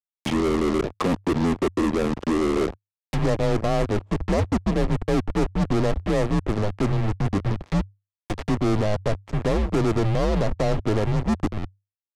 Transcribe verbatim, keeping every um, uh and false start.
de la partie de la partie de la musique.